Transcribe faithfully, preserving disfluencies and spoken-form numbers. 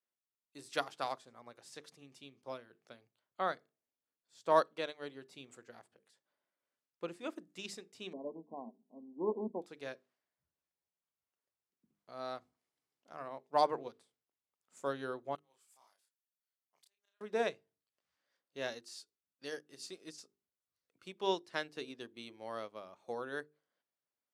is Josh Doctson on like a sixteen-team player thing. All right, start getting rid of your team for draft picks. But if you have a decent team at any time and you're able to get, uh, I don't know, Robert Woods for your one oh five, I'm taking that every day. Yeah, it's there. It's it's people tend to either be more of a hoarder